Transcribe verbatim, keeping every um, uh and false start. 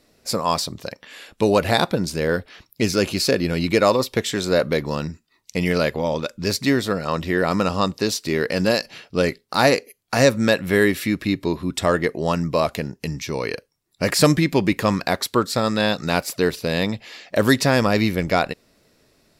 It's an awesome thing. But what happens there is, like you said, you know, you get all those pictures of that big one and you're like, well, this deer's around here. I'm going to hunt this deer. And that, like, I, I have met very few people who target one buck and enjoy it. Like, some people become experts on that and that's their thing. Every time I've even gotten